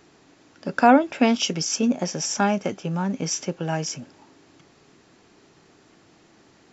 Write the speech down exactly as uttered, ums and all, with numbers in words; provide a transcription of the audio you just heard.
the current trend should be seen as a sign that demand is stabilising